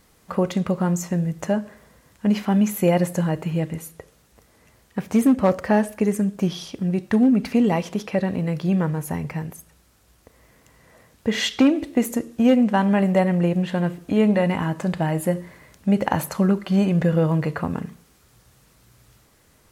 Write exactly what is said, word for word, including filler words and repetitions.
Coaching-Programms für Mütter und ich freue mich sehr, dass du heute hier bist. Auf diesem Podcast geht es um dich und wie du mit viel Leichtigkeit und Energie Mama sein kannst. Bestimmt bist du irgendwann mal in deinem Leben schon auf irgendeine Art und Weise mit Astrologie in Berührung gekommen.